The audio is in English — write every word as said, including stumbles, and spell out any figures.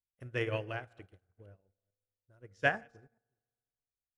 And they all laughed again. Well, not exactly.